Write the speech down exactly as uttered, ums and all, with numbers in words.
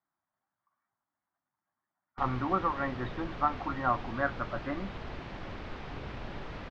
Ambdues organitzacions van coordinar el comerç de patents.